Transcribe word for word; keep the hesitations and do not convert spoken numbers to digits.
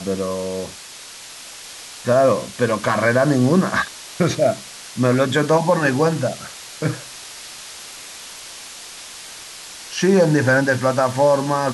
pero claro, pero carrera ninguna. O sea, me lo he hecho todo por mi cuenta. Sí, en diferentes plataformas.